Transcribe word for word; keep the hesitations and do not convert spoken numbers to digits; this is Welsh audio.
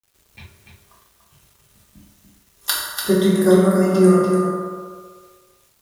Rydw i'n gorfod mynd i oed.